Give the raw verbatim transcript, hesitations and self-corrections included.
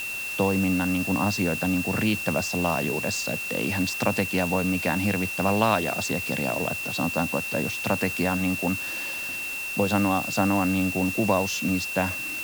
toiminnan niin kuin asioita niin kuin riittävässä laajuudessa, että eihän strategia voi mikään hirvittävän laaja asiakirja olla, että sanotaanko, että jos strategia on niin kuin, voi sanoa, sanoa niin kuin kuvaus niistä